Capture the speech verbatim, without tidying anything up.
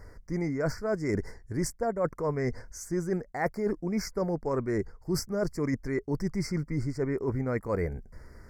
তিনি যশরাজের রিশতা ডট কমে সিজন একের উনিশতম পর্বে হুসনার চরিত্রে অতিথি শিল্পী হিসেবে অভিনয় করেন।